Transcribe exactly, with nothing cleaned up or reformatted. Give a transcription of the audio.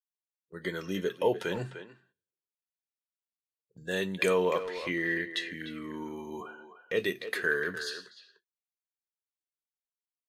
We're going to leave it open. Then go up here to edit curves.